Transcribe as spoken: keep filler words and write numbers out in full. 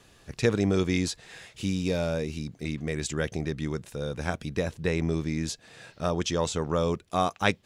Activity movies. He uh, he he made his directing debut with uh, the Happy Death Day movies, uh, which he also wrote. Uh, I